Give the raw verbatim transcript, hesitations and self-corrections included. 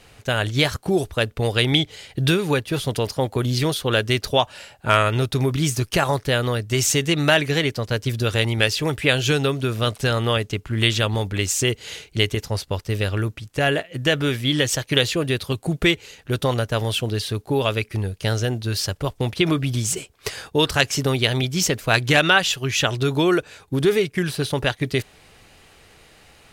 À Lièrecourt, près de Pont-Rémy, deux voitures sont entrées en collision sur la D trois. Un automobiliste de quarante et un ans est décédé malgré les tentatives de réanimation. Et puis un jeune homme de vingt et un ans a été plus légèrement blessé. Il a été transporté vers l'hôpital d'Abbeville. La circulation a dû être coupée le temps de l'intervention des secours avec une quinzaine de sapeurs-pompiers mobilisés. Autre accident hier midi, cette fois à Gamache, rue Charles de Gaulle, où deux véhicules se sont percutés.